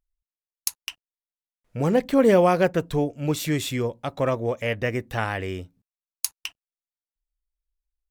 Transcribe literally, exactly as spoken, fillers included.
Mwanake ũrĩa wa gatatũ mũciĩ ũcio akoragwo e ndagĩtarĩ.